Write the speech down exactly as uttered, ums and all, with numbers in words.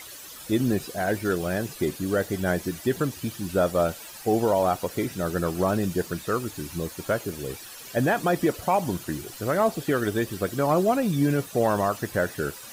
in this Azure landscape, you recognize that different pieces of a overall application are going to run in different services most effectively. And that might be a problem for you. Because I also see organizations like, no, I want a uniform architecture